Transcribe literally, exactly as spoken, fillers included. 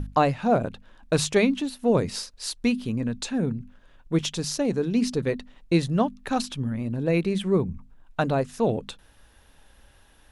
I heard a stranger's voice speaking in a tone which, to say the least of it, is not customary in a lady's room, and I thought,